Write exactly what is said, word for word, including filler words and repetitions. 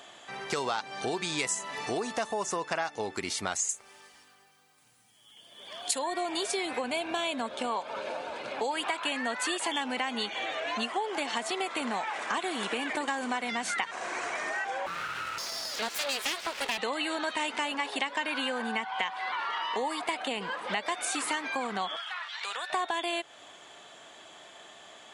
今日は オービーエス 大分放送からお送りします。ちょうどにじゅうごねんまえの今日、大分県の小さな村に日本で初めてのあるイベントが生まれました。夏に全国で同様の大会が開かれるようになった大分県中津市三校の泥田バレー